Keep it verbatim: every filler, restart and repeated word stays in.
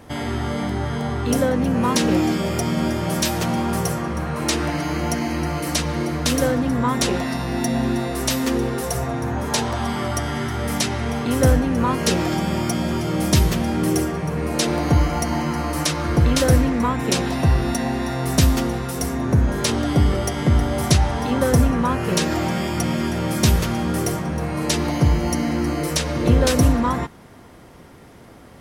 E-learning market. E-learning market. E-learning market. E-learning market. E-learning market. E-learning market.